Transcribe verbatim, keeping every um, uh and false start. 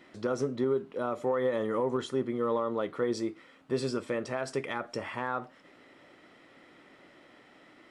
doesn't do it uh, for you and you're oversleeping your alarm like crazy, this is a fantastic app to have.